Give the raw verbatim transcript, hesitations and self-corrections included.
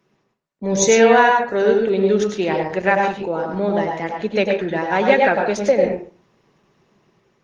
Museoak produktu industrial, grafikoa, moda eta arkitektura gaiak aurkezten ditu.